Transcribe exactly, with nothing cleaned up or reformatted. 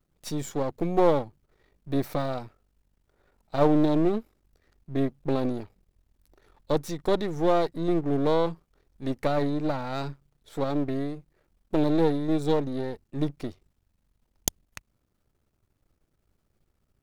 Sisua kumbo befa awunianu bekplania oti Cote d'Ivoire inglolo likayi la suambe kplele inzoliye like